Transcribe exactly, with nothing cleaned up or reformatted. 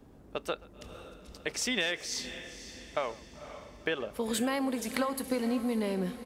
Wat de... Ik zie niks. Oh, pillen. Volgens mij moet ik die klote pillen niet meer nemen.